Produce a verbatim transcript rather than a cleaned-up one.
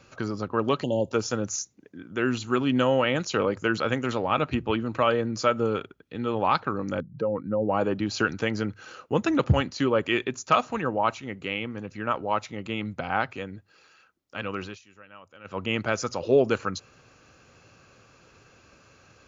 because it's like we're looking at this and it's there's really no answer. Like there's I think there's a lot of people even probably inside the into the locker room that don't know why they do certain things. And one thing to point to, like it, it's tough when you're watching a game and if you're not watching a game back, and I know there's issues right now with N F L Game Pass, that's a whole different